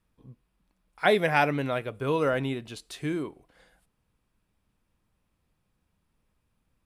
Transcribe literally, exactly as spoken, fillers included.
I even had them in like a builder. I needed just two.